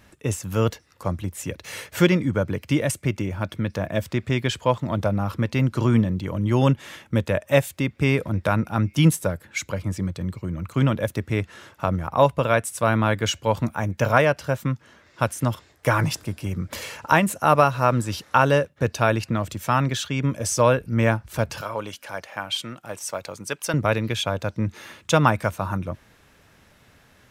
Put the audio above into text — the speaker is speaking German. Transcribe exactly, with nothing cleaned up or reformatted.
Es wird kompliziert. Für den Überblick. Die S P D hat mit der F D P gesprochen und danach mit den Grünen. Die Union mit der F D P und dann am Dienstag sprechen sie mit den Grünen. Und Grüne und F D P haben ja auch bereits zweimal gesprochen. Ein Dreiertreffen hat es noch gar nicht gegeben. Eins aber haben sich alle Beteiligten auf die Fahnen geschrieben. Es soll mehr Vertraulichkeit herrschen als zweitausendsiebzehn bei den gescheiterten Jamaika-Verhandlungen.